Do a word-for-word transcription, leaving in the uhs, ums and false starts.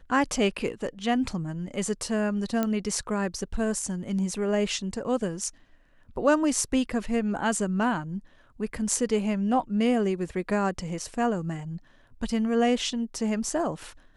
I take it that gentleman is a term that only describes a person in his relation to others, but when we speak of him as a man, we consider him not merely with regard to his fellow men, but in relation to himself,